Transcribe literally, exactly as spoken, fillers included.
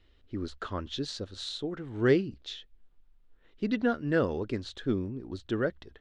He was conscious of a sort of rage. He did not know against whom it was directed.